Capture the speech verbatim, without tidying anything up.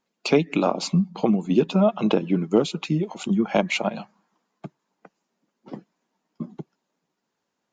Kate Larson promovierte an der University of New Hampshire.